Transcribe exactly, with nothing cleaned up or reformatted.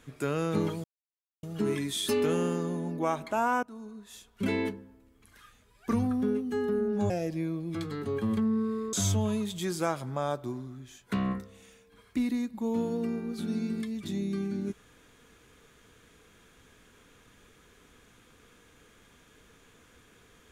Então estão guardados prum sério, sonhos desarmados, perigoso e de